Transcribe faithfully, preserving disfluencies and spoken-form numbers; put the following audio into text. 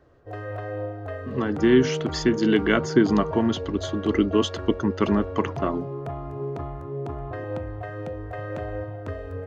Надеюсь, что все делегации знакомы с процедурой доступа к интернет-порталу.